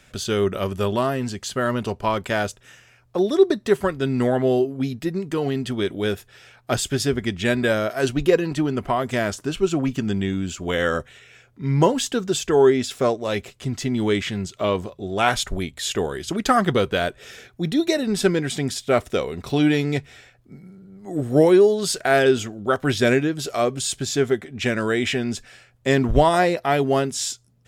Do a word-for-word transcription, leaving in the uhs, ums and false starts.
episode of the Lines Experimental Podcast. A little bit different than normal. We didn't go into it with a specific agenda. As we get into in the podcast, this was a week in the news where most of the stories felt like continuations of last week's stories. So we talk about that. We do get into some interesting stuff, though, including royals as representatives of specific generations, and why I once